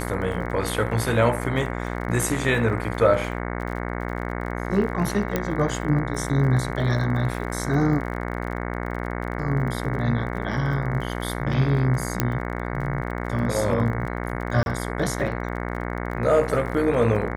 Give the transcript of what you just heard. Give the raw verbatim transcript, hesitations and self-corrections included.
também. Eu posso te aconselhar um filme desse gênero, o que que tu acha? Sim, com certeza, eu gosto muito, assim, nessa pegada mais ficção, sobrenatural, suspense. Então, assim, tá super certo. Não, tranquilo, mano.